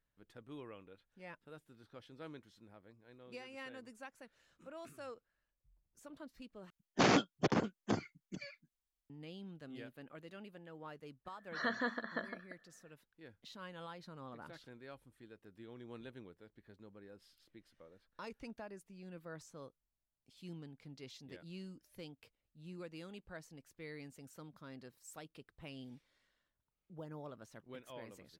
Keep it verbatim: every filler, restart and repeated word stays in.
a taboo around it. Yeah. So that's the discussions I'm interested in having. I know. Yeah, yeah, no, the exact same. But also, sometimes people name them yeah. even, or they don't even know why they bother them. And we're here to sort of yeah. shine a light on all exactly. of that. Exactly, and they often feel that they're the only one living with it because nobody else speaks about it. I think that is the universal human condition, that yeah. you think you are the only person experiencing some kind of psychic pain when all of us are when experiencing all of us it.